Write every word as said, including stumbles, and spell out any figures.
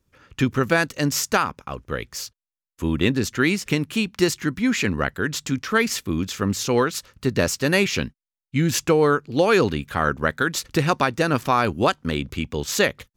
to prevent and stop outbreaks. Food industries can keep distribution records to trace foods from source to destination. Use store loyalty card records to help identify what made people sick.